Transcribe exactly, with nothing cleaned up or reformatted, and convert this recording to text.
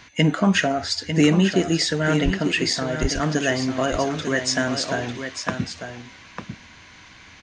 In contrast, In the contrast, immediately surrounding the immediately countryside surrounding is underlain by old red sandstone. Red sandstone.